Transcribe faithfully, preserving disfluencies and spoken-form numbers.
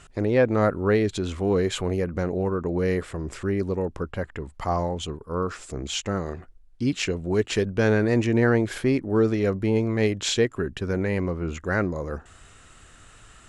and he had not raised his voice when he had been ordered away from three little protective piles of earth and stone, each of which had been an engineering feat worthy of being made sacred to the name of his grandmother.